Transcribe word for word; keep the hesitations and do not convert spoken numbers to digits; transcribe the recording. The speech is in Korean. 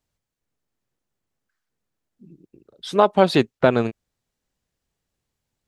수납할 수 있다는